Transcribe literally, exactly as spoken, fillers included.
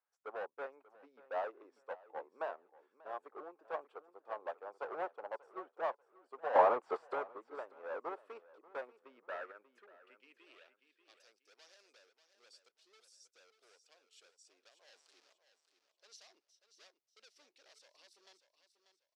Det var Bengt Wiberg i Stockholm. Men när han fick ont i tandköttet och tandläkaren sa åt honom att sluta, så var han inte så stödig längre. Då fick Bengt Wiberg en tokig idé. Han tänkte, vad händer om jag sätter plåster på tandköttsidan av tiden? Är det sant? Ja, och det funkar alltså. alltså man, alltså man